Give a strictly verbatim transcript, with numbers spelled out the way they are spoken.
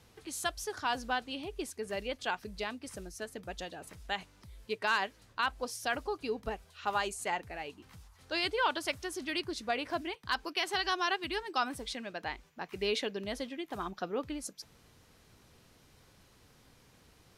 कि सबसे खास बात यह है कि इसके जरिए ट्रैफिक जाम की समस्या से बचा जा सकता है। ये कार आपको सड़कों के ऊपर हवाई सैर कराएगी। तो ये थी ऑटो सेक्टर से जुड़ी कुछ बड़ी खबरें। आपको कैसा लगा हमारा वीडियो, हमें कमेंट सेक्शन में बताएं। बाकी देश और दुनिया से जुड़ी तमाम खबरों के लिए सब्सक्राइब